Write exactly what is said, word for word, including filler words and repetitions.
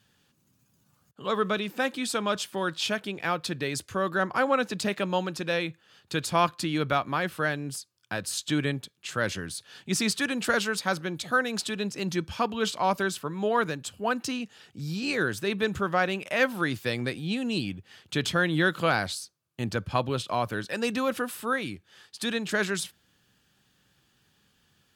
Hello, everybody. Thank you so much for checking out today's program. I wanted to take a moment today to talk to you about my friends at Student Treasures. You see, Student Treasures has been turning students into published authors for more than twenty years. They've been providing everything that you need to turn your class into published authors, and they do it for free. Student Treasures